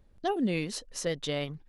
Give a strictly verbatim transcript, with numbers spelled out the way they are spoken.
"No news," said Jane.